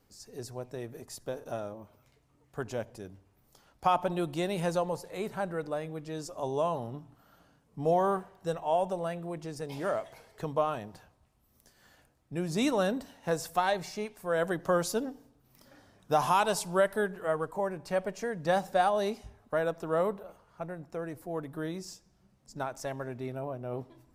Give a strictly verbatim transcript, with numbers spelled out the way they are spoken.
is what they've expe- uh, projected. Papua New Guinea has almost eight hundred languages alone, more than all the languages in Europe combined. New Zealand has five sheep for every person. The hottest record uh, recorded temperature, Death Valley, right up the road, one hundred thirty-four degrees. It's not San Bernardino, I know.